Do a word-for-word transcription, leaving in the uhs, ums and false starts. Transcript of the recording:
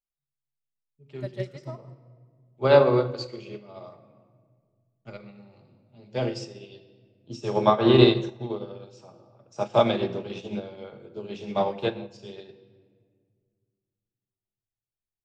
OK, Tu as OK, déjà très été toi? sympa. Ouais, ouais, ouais, parce que j'ai ma heu, mon mon père, il s'est il s'est remarié et du coup, heu, sa sa femme, elle est d'origine, heu, d'origine marocaine, donc c'est